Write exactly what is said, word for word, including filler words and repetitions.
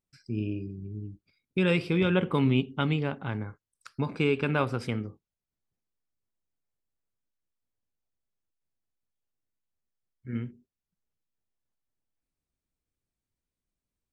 Y, y ahora dije, voy a hablar con mi amiga Ana. ¿Vos qué, qué andabas haciendo? Mm.